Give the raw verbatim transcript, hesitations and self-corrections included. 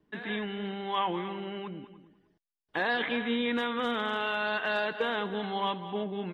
وعيون آخذين ما آتاهم ربهم